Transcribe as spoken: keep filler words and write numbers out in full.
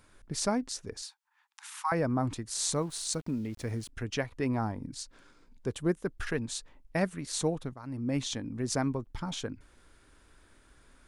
Besides this, the fire mounted so suddenly to his projecting eyes that with the prince every sort of animation resembled passion.